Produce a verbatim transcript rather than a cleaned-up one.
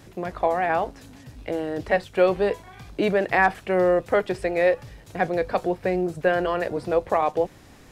My car out and test drove it. Even after purchasing it, having a couple of things done on it was no problem.